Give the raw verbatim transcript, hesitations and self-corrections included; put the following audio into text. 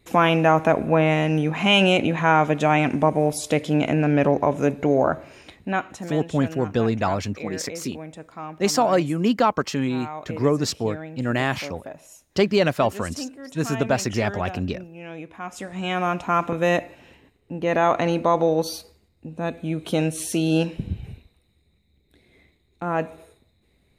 Find out that when you hang it, you have a giant bubble sticking in the middle of the door. Not to four point four billion dollars in twenty sixteen. They saw a unique opportunity to grow the sport internationally. Take the N F L, for instance. This is the best example I can give. You know, you pass your hand on top of it and get out any bubbles that you can see. Uh,